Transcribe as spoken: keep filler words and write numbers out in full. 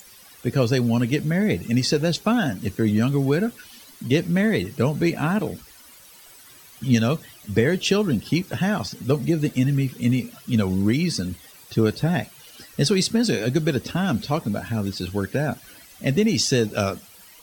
because they want to get married. And he said, that's fine. If you're a younger widow, get married. Don't be idle. You know, bear children, keep the house. Don't give the enemy any, you know, reason to attack. And so he spends a, a good bit of time talking about how this has worked out. And then he said, uh,